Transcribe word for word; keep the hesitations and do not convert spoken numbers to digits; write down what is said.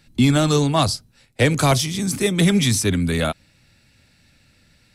İnanılmaz. Hem karşı cinste hem hem cinslerimde ya.